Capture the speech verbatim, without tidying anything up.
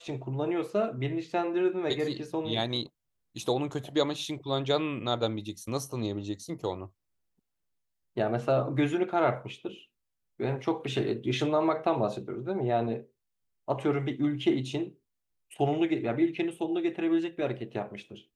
için kullanıyorsa bilinçlendirirdim ve Peki gerekirse onun yani işte onun kötü bir amaç için kullanacağını nereden bileceksin? Nasıl tanıyabileceksin ki onu? yani mesela gözünü karartmıştır. Yani çok bir şey ışınlanmaktan bahsediyoruz değil mi? Yani atıyorum bir ülke için sonunu ge- ya bir ülkenin sonunu getirebilecek bir hareket yapmıştır.